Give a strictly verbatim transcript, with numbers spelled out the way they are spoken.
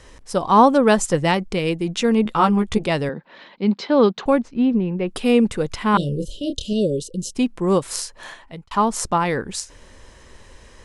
So all the rest of that day they journeyed onward together, until towards evening they came to a town with high towers and steep roofs and tall spires.